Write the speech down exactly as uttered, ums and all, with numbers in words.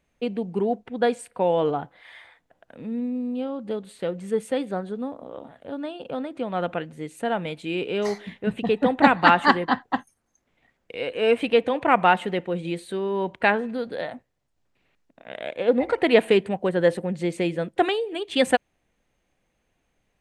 E do grupo da escola. Hum, Meu Deus do céu, dezesseis anos, eu não, eu nem, eu nem tenho nada para dizer, sinceramente. Eu, eu fiquei tão para baixo de, eu eu fiquei tão para baixo depois disso, por causa do, é, é, eu nunca teria feito uma coisa dessa com dezesseis anos. Também nem tinha